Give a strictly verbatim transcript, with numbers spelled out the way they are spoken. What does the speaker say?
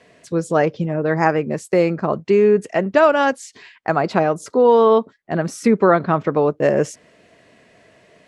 was like, you know, they're having this thing called Dudes and Donuts at my child's school, and I'm super uncomfortable with this.